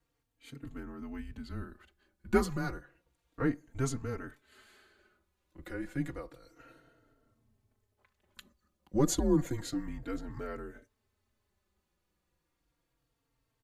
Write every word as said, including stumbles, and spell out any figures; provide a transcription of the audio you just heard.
should have been, or the way you deserved. It doesn't matter, right? It doesn't matter. Okay, think about that. What someone thinks of me doesn't matter